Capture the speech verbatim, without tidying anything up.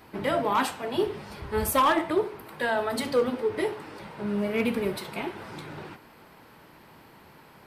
Wash பண்ணி சால்ட்டும் மஞ்சள் தூளும் போட்டு ரெடி பண்ணி வச்சிருக்கேன்.